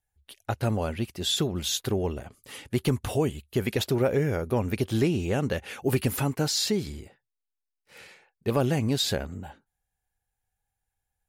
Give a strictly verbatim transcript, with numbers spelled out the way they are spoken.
att han var en riktig solstråle. Vilken pojke, vilka stora ögon, vilket leende och vilken fantasi. Det var länge sedan.